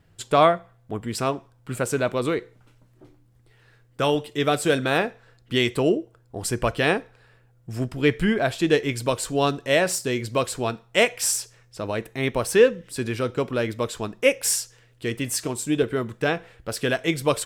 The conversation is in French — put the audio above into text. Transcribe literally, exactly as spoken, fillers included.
producteur, moins puissante, plus facile à produire. Donc, éventuellement, bientôt, on ne sait pas quand, vous ne pourrez plus acheter de Xbox One S, de Xbox One X. Ça va être impossible. C'est déjà le cas pour la Xbox One X, qui a été discontinuée depuis un bout de temps, parce que la Xbox